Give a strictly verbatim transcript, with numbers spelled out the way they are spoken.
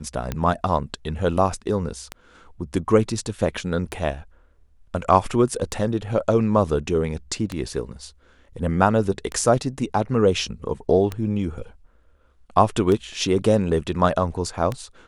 Frankenstein, my aunt, in her last illness, with the greatest affection and care, and afterwards attended her own mother during a tedious illness, in a manner that excited the admiration of all who knew her. After which she again lived in my uncle's house,